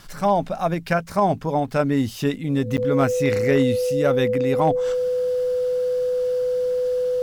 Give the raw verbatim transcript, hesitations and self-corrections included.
Trump avait quatre ans pour entamer une diplomatie réussie avec l'Iran.